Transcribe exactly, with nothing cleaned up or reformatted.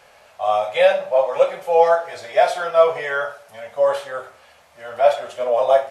Uh, again, what we're looking for is a yes or a no here, and of course your, your investor is going to want to like